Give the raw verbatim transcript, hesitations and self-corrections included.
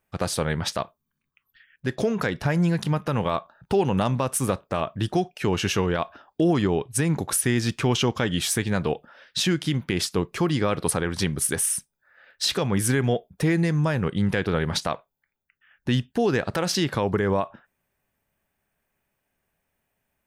形となりました。で、今回退任が決まったのが、党のナンバーツーだった李克強首相や汪洋全国政治協商会議主席など、習近平氏と距離があるとされる人物です。しかもいずれも定年前の引退となりました。で、一方で新しい顔ぶれは、